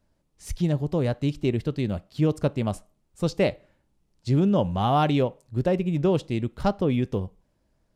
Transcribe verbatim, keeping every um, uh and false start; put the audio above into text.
好きなことをやって生きている人というのは気を使っています。そして自分の周りを具体的にどうしているかというと、